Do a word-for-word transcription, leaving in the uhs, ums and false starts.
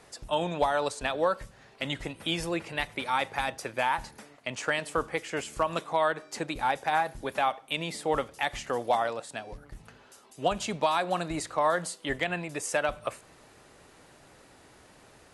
its own wireless network, and you can easily connect the iPad to that and transfer pictures from the card to the iPad without any sort of extra wireless network. Once you buy one of these cards, you're going to need to set up a